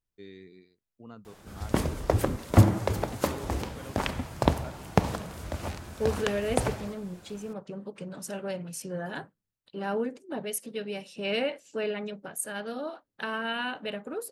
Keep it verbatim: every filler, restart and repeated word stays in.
eh, unas dos semanas. Uf, la verdad es que tiene muchísimo tiempo que no salgo de mi ciudad. La última vez que yo viajé fue el año pasado a Veracruz,